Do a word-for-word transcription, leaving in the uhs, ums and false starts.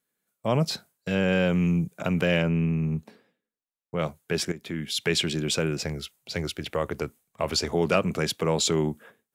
on it. Um, and then, well, basically two spacers either side of the single, single speed sprocket that obviously hold that in place, but also